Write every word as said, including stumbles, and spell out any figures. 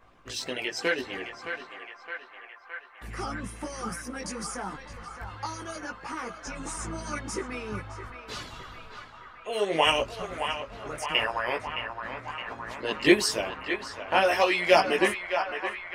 We're just gonna get started here. Come forth, Medusa. Honor the pact you sworn to me. Oh wow! Oh, wow! Let's go. Medusa. How the hell you got Medusa?